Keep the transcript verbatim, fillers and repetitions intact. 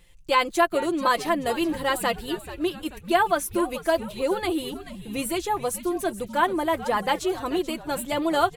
त्यांच्याकडून माझ्या नवीन घरासाठी मी इतक्या वस्तू विकत घेऊनही विजेच्या वस्तूंचं दुकान मला जादाची हमी देत नसल्यामुळं